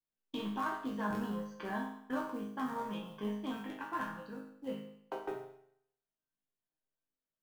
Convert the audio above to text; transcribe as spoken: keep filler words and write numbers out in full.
Il Partizan Minsk lo acquista nuovamente sempre a parametro zero.